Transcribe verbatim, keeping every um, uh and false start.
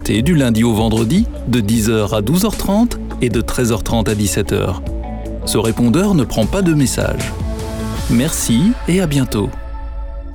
Du lundi au vendredi, de dix heures à douze heures trente et de treize heures trente à dix-sept heures. Ce répondeur ne prend pas de messages. Merci et à bientôt.